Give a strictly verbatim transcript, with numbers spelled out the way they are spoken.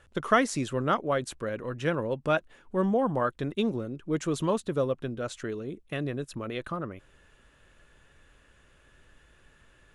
The crises were not widespread or general, but were more marked in England, which was most developed industrially and in its money economy.